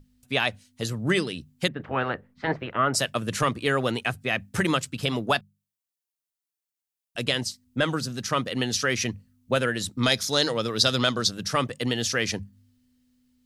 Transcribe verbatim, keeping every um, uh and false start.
F B I has really hit the toilet since the onset of the Trump era, when the F B I pretty much became a weapon against members of the Trump administration, whether it is Mike Flynn or whether it was other members of the Trump administration.